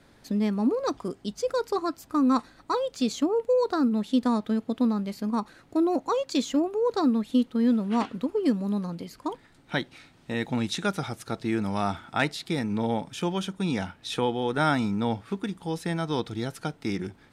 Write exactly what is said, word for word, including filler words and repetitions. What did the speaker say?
で間もなくいちがつはつかが愛知消防団の日だということなんですが、この愛知消防団の日というのはどういうものなんですか？はい、えー、このいちがつはつかというのは愛知県の消防職員や消防団員の福利厚生などを取り扱っている